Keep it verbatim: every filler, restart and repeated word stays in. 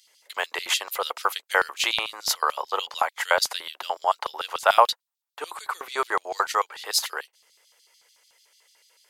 recommendation for the perfect pair of jeans, or a little black dress that you don't want to live without, do a quick review of your wardrobe history.